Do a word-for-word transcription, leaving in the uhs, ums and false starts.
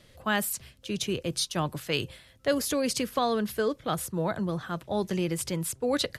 Quest due to its geography. Those stories to follow in full, plus more, and we'll have all the latest in sport